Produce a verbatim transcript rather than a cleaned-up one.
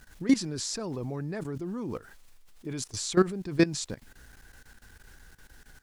Reason is seldom or never the ruler. It is the servant of instinct.